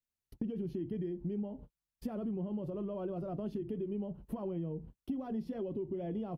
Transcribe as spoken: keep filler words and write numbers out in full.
bí Jésù ṣe ìkéde mímọ́ tí Ànábì Muhammad sallallahu alaihi wasallam tó ń ṣe ìkéde mímọ́ fún àwọn èèyàn o kí wá ní iṣẹ́ ìwọ tó pera ẹ̀ ní